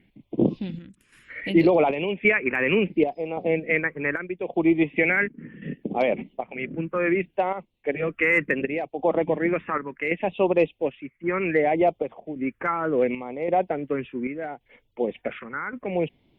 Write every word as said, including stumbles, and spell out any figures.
Uh-huh. Y luego la denuncia, y la denuncia en, en, en, en el ámbito jurisdiccional, a ver, bajo mi punto de vista, creo que tendría poco recorrido, salvo que esa sobreexposición le haya perjudicado en manera, tanto en su vida pues personal como en